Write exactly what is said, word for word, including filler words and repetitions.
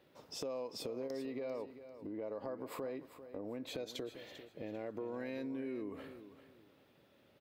So, so there you go. We've got our Harbor Freight, our Winchester, and our brand new